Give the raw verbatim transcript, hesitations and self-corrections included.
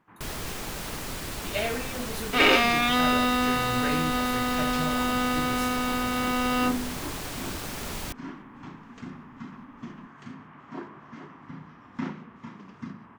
The area was a